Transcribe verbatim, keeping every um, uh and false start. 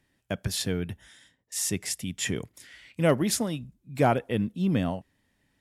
episode sixty-two. You know, I recently got an email